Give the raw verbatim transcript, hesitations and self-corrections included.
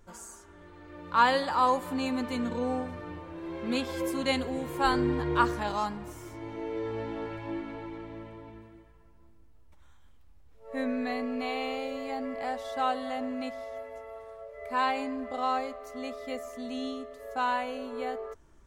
all aufnehmend in Ruh, mich zu den Ufern Acherons. Hymenäen erschallen nicht, kein bräutliches Lied feiert